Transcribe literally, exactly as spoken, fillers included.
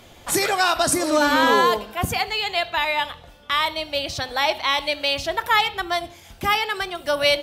Sino nga ba si Lulu? Wag. Kasi ano yun eh, parang animation, live animation, na kahit naman, kaya naman yung gawin